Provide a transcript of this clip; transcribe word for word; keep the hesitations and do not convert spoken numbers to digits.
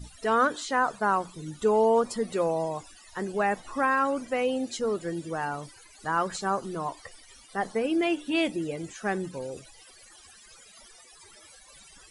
Dance shalt thou from door to door, and where proud vain children dwell, thou shalt knock, that they may hear thee and tremble.